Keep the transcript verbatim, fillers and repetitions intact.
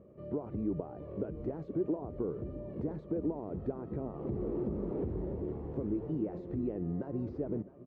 Brought to you by the Daspit Law Firm, daspit law dot com. From the E S P N ninety-seven